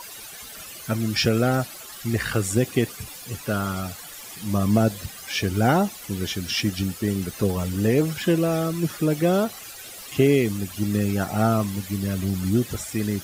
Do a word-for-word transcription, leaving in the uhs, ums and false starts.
הממשלה מחזקת את המעמד שלה, ושל שי ג'ינפינג בתור הלב של המפלגה, כמגיני העם, מגיני הלאומיות הסינית,